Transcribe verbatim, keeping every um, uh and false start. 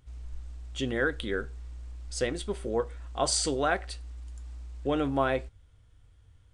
generic gear, same as before. I'll select one of my